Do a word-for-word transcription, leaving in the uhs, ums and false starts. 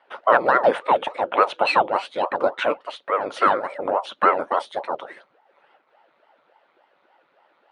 Нормальный статик обрел способности облучить экспоненциальных муниципальных институтов.